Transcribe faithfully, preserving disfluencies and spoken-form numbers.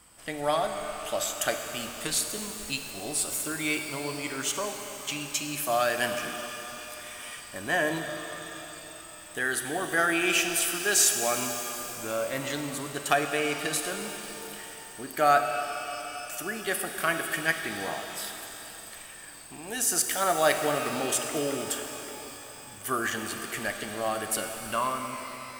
Rod plus Type B piston equals a thirty-eight millimeter stroke G T five engine. And then there's more variations for this one. The engines with the Type A piston, we've got three different kind of connecting rods. And this is kind of like one of the most old versions of the connecting rod. It's a non